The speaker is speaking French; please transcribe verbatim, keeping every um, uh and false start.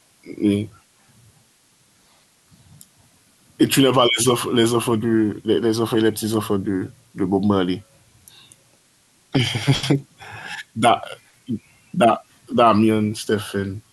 Et, et tu n'as pas les enfants, les enfants de, les, les enfants et les petits-enfants de, de Bob Marley. Da, da, Damien, Stephen.